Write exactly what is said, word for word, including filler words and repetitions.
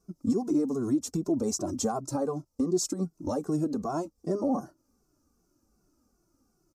You'll be able to reach people based on job title, industry, likelihood to buy, and more.